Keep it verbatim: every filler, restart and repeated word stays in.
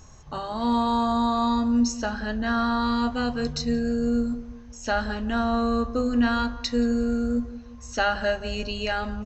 Om Sahana Vavatu Sahano Bhunaktu Sahaviryam